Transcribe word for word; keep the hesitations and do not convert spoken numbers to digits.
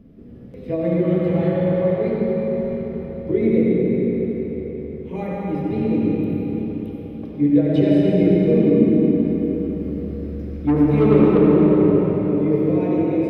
Telling you the time of growing, breathing, heart is beating, you're digesting your food, you're feeling of your body